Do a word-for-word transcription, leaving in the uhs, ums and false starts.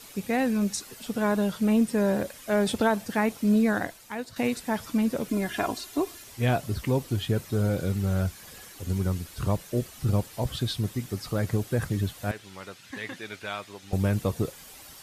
Hè? Want zodra de gemeente, uh, zodra het Rijk meer uitgeeft, krijgt de gemeente ook meer geld, toch? Ja, dat klopt. Dus je hebt uh, een, uh, wat noem je dan, de trap op, trap af systematiek. Dat is gelijk heel technisch en spijt me, maar dat betekent inderdaad dat op het moment dat de